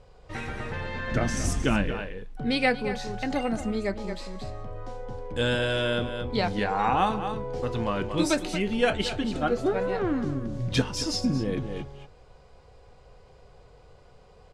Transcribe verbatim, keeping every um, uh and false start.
Das ist geil. Mega gut. Enteron ist mega gut. Ähm, ja. ja. Warte mal, du, du bist Kiria, ich bin dran. dran ja. Das ist nett.